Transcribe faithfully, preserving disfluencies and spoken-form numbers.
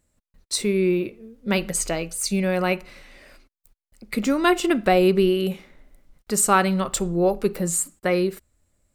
to make mistakes. You know, like, could you imagine a baby deciding not to walk because they